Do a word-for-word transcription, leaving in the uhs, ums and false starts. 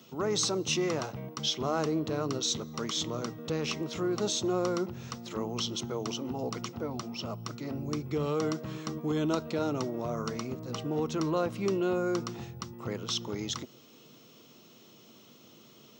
Raise some cheer, sliding down the slippery slope, dashing through the snow. Thrills and spills and mortgage bills, up again we go. We're not gonna worry, there's more to life, you know. Credit squeeze.